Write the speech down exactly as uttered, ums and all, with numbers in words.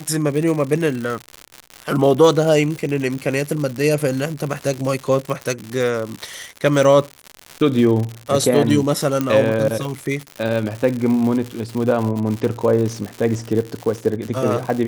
ما بيني وما بين ال- الموضوع ده يمكن الامكانيات الماديه، في ان انت محتاج مايكات، محتاج آه، كاميرات، استوديو، آه، استوديو مكان، مثلا او مكان آه تصور فيه. آه محتاج مونيت اسمه ده مونتير كويس، محتاج سكريبت كويس تر- تكتب اه حد